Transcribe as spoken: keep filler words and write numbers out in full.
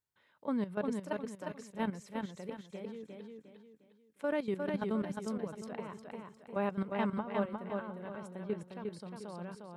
Och nu var det strax, strax hennes första riktiga jul. Förra julen hade hon mest sovit och ätit. Och även om Emma varit den allra bästa julklapp som Sara